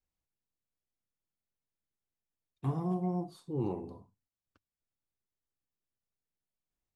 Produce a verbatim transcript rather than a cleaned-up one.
ああ、そうなんだ。